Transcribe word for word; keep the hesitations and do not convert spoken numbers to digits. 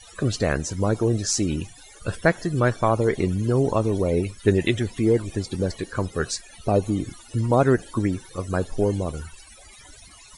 circumstance of my going to sea affected my father in no other way than it interfered with his domestic comforts by the immoderate grief of my poor mother.